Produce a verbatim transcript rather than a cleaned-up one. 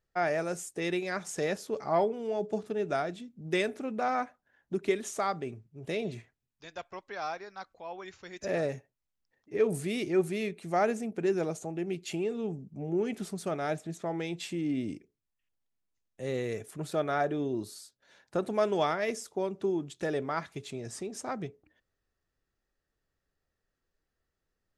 a elas terem acesso a uma oportunidade dentro da, do que eles sabem, entende? Dentro da própria área na qual ele foi retirado. É, eu vi, eu vi que várias empresas elas estão demitindo muitos funcionários, principalmente é, funcionários tanto manuais quanto de telemarketing, assim, sabe?